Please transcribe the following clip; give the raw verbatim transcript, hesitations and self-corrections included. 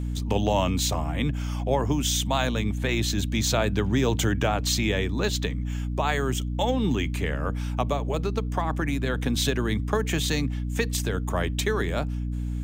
the lawn sign, or whose smiling face is beside the Realtor dot c a listing. Buyers only care about whether the property they're considering purchasing fits their criteria